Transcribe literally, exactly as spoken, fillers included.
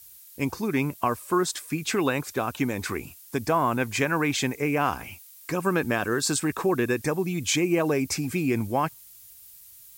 including our first feature-length documentary, The Dawn of Generation A I. Government Matters is recorded at W J L A T V in Washington.